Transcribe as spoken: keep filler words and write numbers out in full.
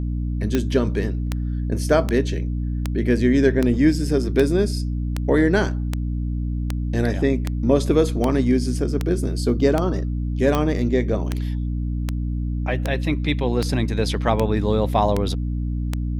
and just jump in and stop bitching, because you're either going to use this as a business or you're not. And I yeah. think most of us want to use this as a business. So get on it. Get on it and get going. I, I think people listening to this are probably loyal followers